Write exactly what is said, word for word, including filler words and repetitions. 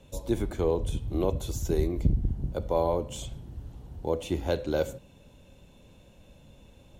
It's difficult not to think about what he had left.